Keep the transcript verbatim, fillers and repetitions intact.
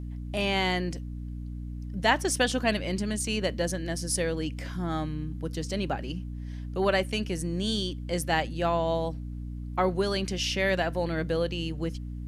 And that's a special kind of intimacy that doesn't necessarily come with just anybody. But what I think is neat is that y'all are willing to share that vulnerability with